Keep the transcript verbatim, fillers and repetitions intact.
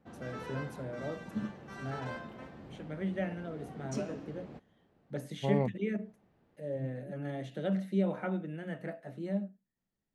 سيارات سيارات اسمها، مش مفيش داعي ان انا اقول اسمها بقى وكده. بس الشركه اه. ديت آه، انا اشتغلت فيها وحابب ان انا اترقى فيها.